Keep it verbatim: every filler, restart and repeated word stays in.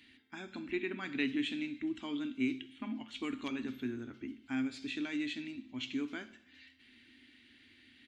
I have completed my graduation in two thousand eight from Oxford College of Physiotherapy. I have a specialization in osteopath.